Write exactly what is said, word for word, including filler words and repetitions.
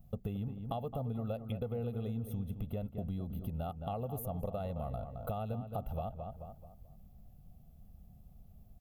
ത്തെയും അവ തമ്മിലുള്ള ഇടവേളകളെയും സൂചിപ്പിക്കാൻ ഉപയോഗിക്കുന്ന അളവ് സമ്പ്രദായമാണ് കാലം അഥവാ